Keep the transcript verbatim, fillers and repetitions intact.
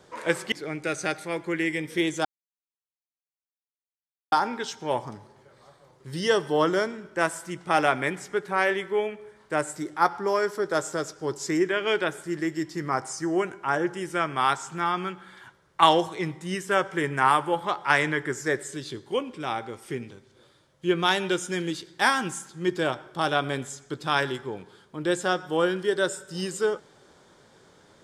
Es gibt, und das hat Frau Kollegin Faeser angesprochen, wir wollen, dass die Parlamentsbeteiligung, dass die Abläufe, dass das Prozedere, dass die Legitimation all dieser Maßnahmen auch in dieser Plenarwoche eine gesetzliche Grundlage findet. Wir meinen das nämlich ernst mit der Parlamentsbeteiligung. Und deshalb wollen wir, dass diese